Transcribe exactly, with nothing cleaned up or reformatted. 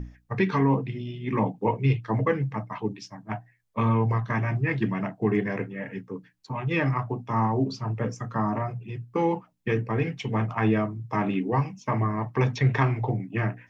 Tapi kalau di Lombok nih, kamu kan empat tahun di sana, eh, makanannya gimana kulinernya itu? Soalnya yang aku tahu sampai sekarang itu ya paling cuman ayam taliwang sama peleceng kangkungnya.